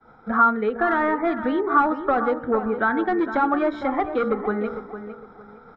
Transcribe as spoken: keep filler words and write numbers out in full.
धाम लेकर आया है ड्रीम हाउस प्रोजेक्ट, वो भी रानीगंज जामुड़िया शहर के बिल्कुल